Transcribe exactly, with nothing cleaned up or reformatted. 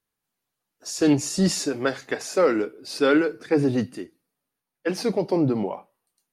Sensis Marcassol, seule, très agitée. — Elle se contente de moi.